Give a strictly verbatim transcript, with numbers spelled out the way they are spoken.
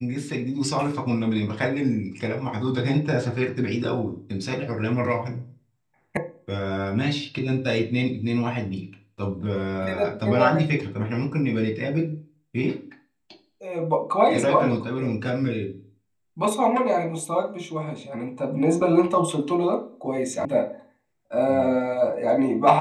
لسه جديد وصار، فكنا بنخلي الكلام محدود، لكن انت سافرت بعيد قوي، تمثال الحريه مره واحده. فماشي كده، انت اتنين اتنين واحد ليك. طب كده آه، طب اتنين انا عندي واحد. فكره، طب احنا ممكن نبقى نتقابل. ايه؟ آه، ب- ايه كويس رايك بقول لك. نتقابل ونكمل؟ بص عموما يعني مستواك مش وحش، يعني انت بالنسبه اللي انت وصلت له ده كويس يعني انت. آه يعني